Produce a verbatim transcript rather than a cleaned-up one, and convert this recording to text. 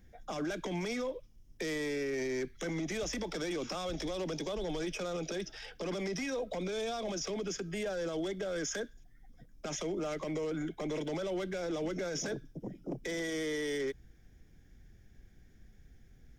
hablar conmigo, eh, permitido así, porque de ellos estaba veinticuatro veinticuatro, como he dicho en la entrevista, pero permitido cuando yo llegaba como el segundo o tercer día de la huelga de set, la, la, cuando, cuando retomé la huelga, la huelga de set, eh,